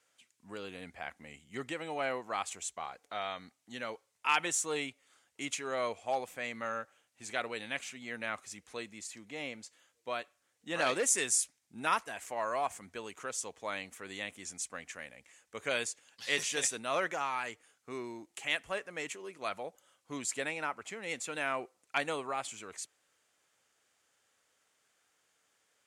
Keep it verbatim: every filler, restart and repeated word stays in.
really didn't impact me. You're giving away a roster spot. Um, you know, obviously, Ichiro, Hall of Famer. He's got to wait an extra year now because he played these two games. But, you know, right. this is not that far off from Billy Crystal playing for the Yankees in spring training, because it's just another guy who can't play at the major league level, who's getting an opportunity. And so now I know the rosters are expensive.